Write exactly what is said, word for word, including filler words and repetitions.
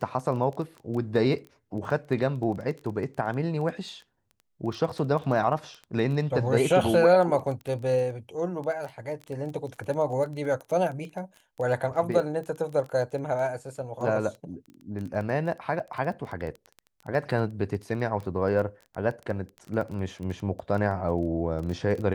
حصل موقف واتضايقت وخدت جنب وبعدت وبقيت تعاملني وحش، والشخص قدامك ما يعرفش لان انت طب اتضايقت والشخص ده جواك. لما كنت ب... بتقول له بقى الحاجات اللي انت كنت كاتمها جواك دي بيقتنع بيها، ولا كان ب... افضل ان انت تفضل كاتمها بقى اساسا لا لا، وخلاص؟ للامانه حاجه حاجات وحاجات. حاجات كانت بتتسمع وتتغير، حاجات كانت لا مش مش مقتنع او مش هيقدر